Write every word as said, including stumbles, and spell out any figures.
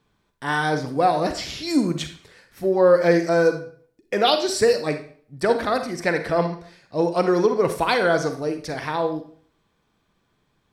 as well. That's huge for a, a and I'll just say it, like Del Conte has kind of come under a little bit of fire as of late to how